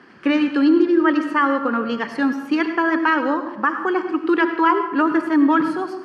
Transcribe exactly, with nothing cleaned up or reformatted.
Crédito individualizado con obligación cierta de pago. Bajo la estructura actual, los desembolsos